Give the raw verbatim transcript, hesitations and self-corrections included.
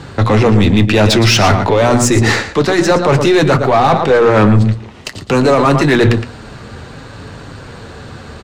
La cosa mi, mi piace un sacco e anzi potrei già partire da qua per, per andare avanti nelle